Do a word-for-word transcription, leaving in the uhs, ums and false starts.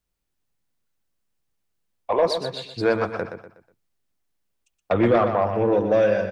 خلاص ماشي زي ما تحب. حبيبي يا عم عمور والله يعني.